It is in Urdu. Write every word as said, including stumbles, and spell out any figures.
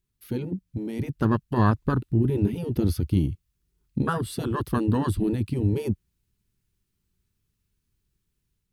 فلم میری توقعات پر پوری نہیں اتر سکی۔ میں اس سے لطف اندوز ہونے کی امید